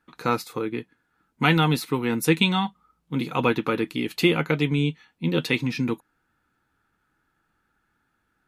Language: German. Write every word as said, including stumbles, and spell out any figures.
Podcast-Folge. Mein Name ist Florian Seckinger und ich arbeite bei der G F T Akademie in der technischen Dokumentation.